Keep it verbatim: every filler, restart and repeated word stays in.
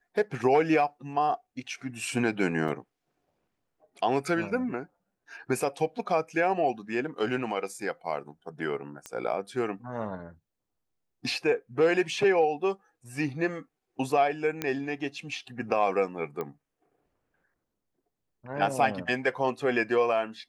hep rol yapma içgüdüsüne dönüyorum. Anlatabildim hmm. mi? Mesela toplu katliam oldu diyelim, ölü numarası yapardım diyorum mesela. Atıyorum. Hmm. İşte böyle bir şey oldu, zihnim uzaylıların eline geçmiş gibi davranırdım. Hmm. Yani sanki beni de kontrol ediyorlarmış